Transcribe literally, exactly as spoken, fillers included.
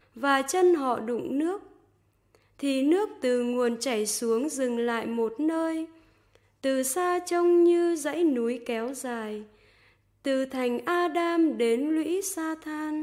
và chân họ đụng nước, thì nước từ nguồn chảy xuống dừng lại một nơi. Từ xa trông như dãy núi kéo dài, từ thành Adam đến lũy Sa Than.